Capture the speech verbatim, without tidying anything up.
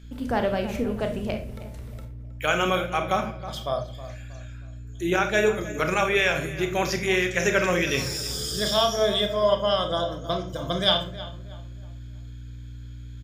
की कार्रवाई शुरू कर दी है। क्या नाम है आपका? यहाँ का जो घटना हुई है ये कौन सी कैसे घटना हुई है? ये साहब ये तो अपना बंदे